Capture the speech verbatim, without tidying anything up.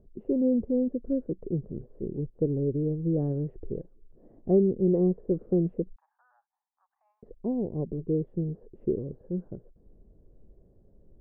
She maintains a perfect intimacy with the lady of the Irish peer, and in acts of friendship all obligations she owes her husband.